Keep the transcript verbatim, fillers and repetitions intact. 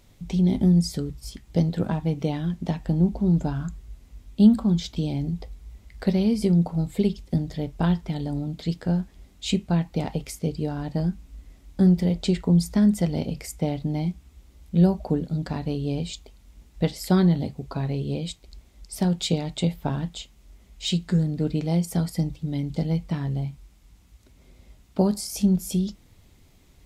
tine însuți pentru a vedea dacă nu cumva, inconștient, creezi un conflict între partea lăuntrică și partea exterioară, între circumstanțele externe, locul în care ești, persoanele cu care ești sau ceea ce faci și gândurile sau sentimentele tale. Poți simți